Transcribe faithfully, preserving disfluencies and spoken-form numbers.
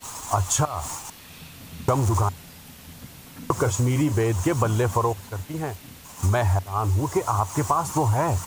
اچھا، کم دکان تو کشمیری بید کے بلے فروخت کرتی ہیں۔ میں حیران ہوں کہ آپ کے پاس وہ ہے۔